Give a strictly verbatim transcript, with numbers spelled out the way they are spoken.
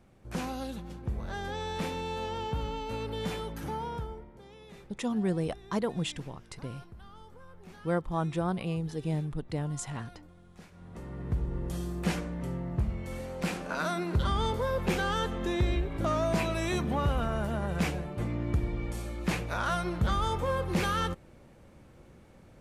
But John, really, I don't wish to walk today. Whereupon John Ames again put down his hat. I know I'm not the only one. I know I'm not.